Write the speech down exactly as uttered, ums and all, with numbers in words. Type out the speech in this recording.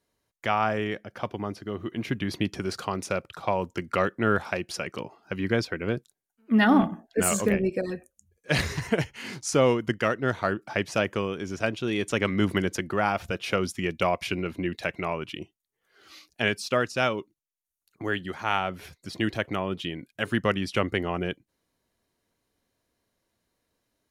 guy a couple months ago who introduced me to this concept called the Gartner hype cycle. Have you guys heard of it? No, this no, is okay. going to be good. So the Gartner hype cycle is essentially, it's like a movement. It's a graph that shows the adoption of new technology. And it starts out where you have this new technology and everybody's jumping on it.